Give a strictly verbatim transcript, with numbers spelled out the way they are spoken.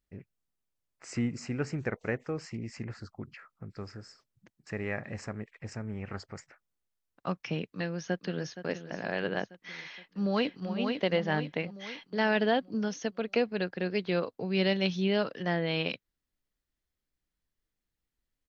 Eh, sí, sí los interpreto, sí, sí los escucho. Entonces, sería esa mi, esa mi respuesta. Ok, me gusta tu respuesta, la verdad. Muy, muy interesante. La verdad, no sé por qué, pero creo que yo hubiera elegido la de